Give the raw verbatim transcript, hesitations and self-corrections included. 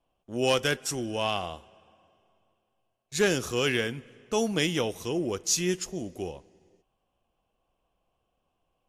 我的主啊，任何人都没有和我接触过。